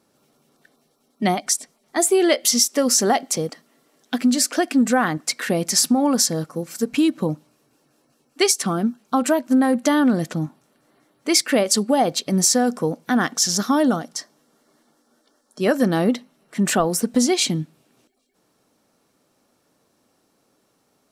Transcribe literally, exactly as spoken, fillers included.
Next, as the ellipse is still selected, I can just click and drag to create a smaller circle for the pupil. This time, I'll drag the node down a little. This creates a wedge in the circle and acts as a highlight. The other node controls the position.